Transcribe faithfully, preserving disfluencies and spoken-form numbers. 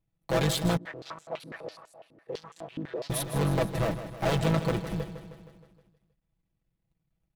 Karishma school ମଧ୍ୟ ଆୟୋଜନ କରିଥିଲେ।